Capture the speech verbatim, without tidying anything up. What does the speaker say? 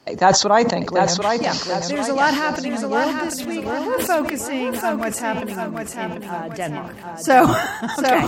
That's what I think. That's what I think. Yeah, that's there's a lot happening in the world this week. We're focusing on what's happening on what's happening in uh, Denmark. So, okay.